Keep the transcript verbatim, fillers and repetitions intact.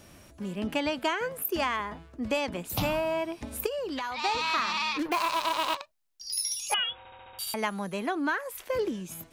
¡Miren qué elegancia! Debe ser... ¡sí, la oveja! La modelo más feliz.